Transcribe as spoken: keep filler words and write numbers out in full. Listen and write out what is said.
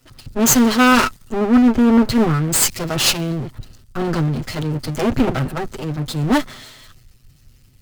ಈ ಸಂದರ್ಭ ಮೂಗನದಿ ಮತ್ತು ಮಾನಸಿಕ ವಶයෙන් අනුගමනය කළ යුතු දේ පිළිබඳවත් ඒ වගේම